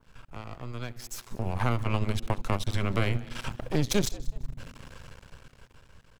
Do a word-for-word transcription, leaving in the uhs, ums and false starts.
uh, on the next, or however long this podcast is going to be, is just